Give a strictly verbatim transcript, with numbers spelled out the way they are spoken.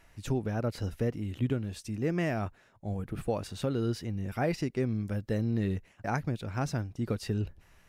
De to værter har taget fat i lytternes dilemmaer, og du får altså således en rejse igennem, hvordan Ahmed og Hassan de går til